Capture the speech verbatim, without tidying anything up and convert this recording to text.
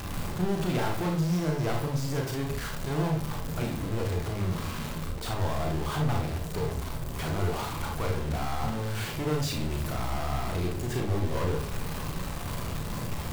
또 야권 지지자는 야권 지지자들이 그러면 아니 우리가 대통령 잡아가지고 한 방에 또 변화를 확 바꿔야 된다. 음. 이런 식이니까 이게 뜻을 보기가 어려워.